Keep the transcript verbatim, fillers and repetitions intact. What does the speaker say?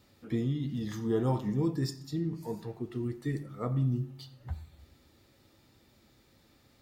Dans ce pays, il jouit alors d'une haute estime en tant qu'autorité rabbinique.